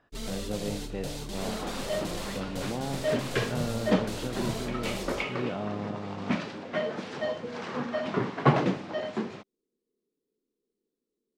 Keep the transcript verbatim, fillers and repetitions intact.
Euh, j'avais une P S trois pour le moment. Euh, j'avais joué aussi à...